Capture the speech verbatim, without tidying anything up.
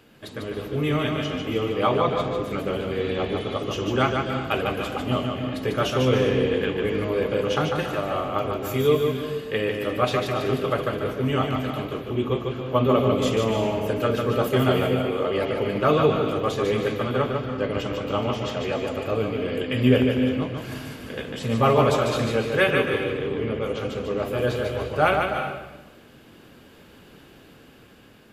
Este mes de junio, en los envíos de agua que se producen a través de Acueducto Segura al Levante español. En este caso, eh, el gobierno de Pedro Sánchez ha, ha reducido eh, el trasvase que se ha previsto para este mes de junio a financiamiento público, cuando la Comisión Central de Explotación había, había recomendado un trasvase de veinte hectómetros, ya que nos encontramos y se había tratado el nivel, el nivel tres, ¿no? Eh, sin embargo, a las bases en nivel tres, lo que el gobierno de Pedro Sánchez puede hacer es recortar